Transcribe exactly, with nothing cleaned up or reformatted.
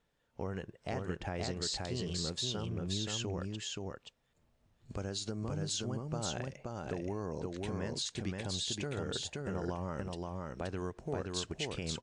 or an advertising, an advertising scheme, scheme of some, new, some sort. new sort. But as the moments, as the went, moments by, went by, the world, the world commenced to become stirred, stirred and, alarmed and alarmed by the reports, by the reports which came